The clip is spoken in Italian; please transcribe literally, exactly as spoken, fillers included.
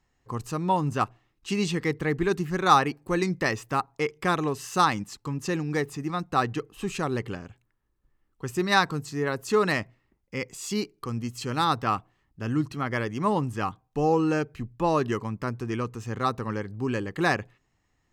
Corsa a Monza. Ci dice che tra i piloti Ferrari, quello in testa è Carlos Sainz, con sei lunghezze di vantaggio su Charles Leclerc. Questa mia considerazione è sì condizionata dall'ultima gara di Monza, pole più podio con tanto di lotta serrata con le Red Bull e Leclerc,